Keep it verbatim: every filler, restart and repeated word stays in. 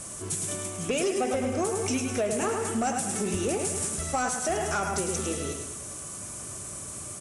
Bell button को click करना मत भूलिए फास्टर अपडेट के लिए।